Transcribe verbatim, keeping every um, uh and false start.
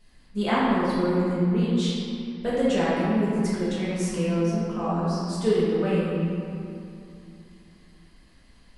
The animals were within reach, but the dragon, with its glittering scales and claws, stood in the way.